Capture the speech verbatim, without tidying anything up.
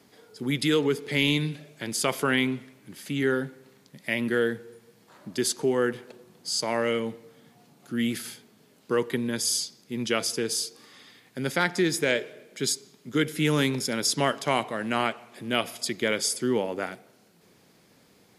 So we deal with pain and suffering and fear, anger, discord, sorrow, grief, brokenness, injustice. And the fact is that just good feelings and a smart talk are not enough to get us through all that.